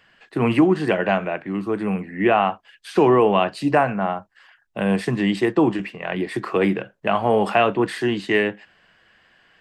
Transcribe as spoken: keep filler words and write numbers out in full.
这种优质点儿蛋白，比如说这种鱼啊、瘦肉啊、鸡蛋呐、呃，甚至一些豆制品啊，也是可以的。然后还要多吃一些